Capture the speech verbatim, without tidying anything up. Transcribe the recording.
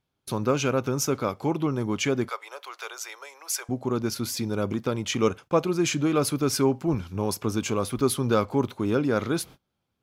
Sondaje arată însă că acordul negociat de cabinetul Therezei May nu se bucură de susținerea britanicilor. patruzeci și doi la sută se opun, nouăsprezece la sută sunt de acord cu el, iar restul